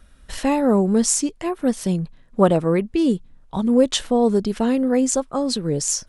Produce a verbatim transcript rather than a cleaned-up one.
Pharaoh must see everything, whatever it be, on which fall the divine rays of Osiris.